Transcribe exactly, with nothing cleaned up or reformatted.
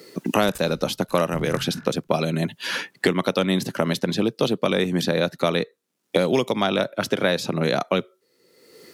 rajoitteita tuosta koronaviruksesta tosi paljon, niin kyllä mä katsoin Instagramista, niin siellä oli tosi paljon ihmisiä, jotka oli ulkomaille asti reissannut ja oli